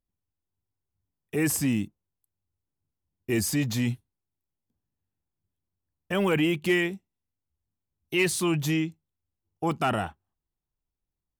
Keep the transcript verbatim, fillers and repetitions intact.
Esi esi ji. Enwere ike ịsụ ji ụtara